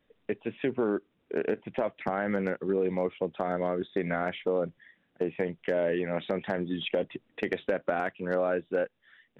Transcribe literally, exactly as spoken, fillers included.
it's a super, it's a tough time and a really emotional time, obviously, in Nashville. And I think, uh, you know, sometimes you just got to take a step back and realize that